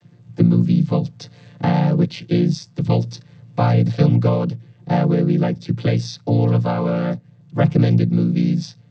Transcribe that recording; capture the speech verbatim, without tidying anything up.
the movie Vault, uh, which is the vault by The Film God, uh, where we like to place all of our recommended movies